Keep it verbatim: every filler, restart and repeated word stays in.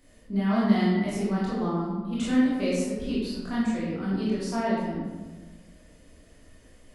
Now and then, as he went along, he turned to face the peeps of country on either side of him.